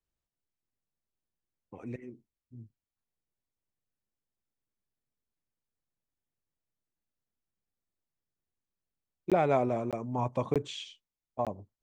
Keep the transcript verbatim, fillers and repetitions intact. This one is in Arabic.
ليه؟ لا لا لا لا، ما اعتقدش. صعب.